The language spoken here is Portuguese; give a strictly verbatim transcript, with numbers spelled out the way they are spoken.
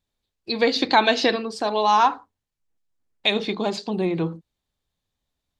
Em vez de ficar mexendo no celular, eu fico respondendo.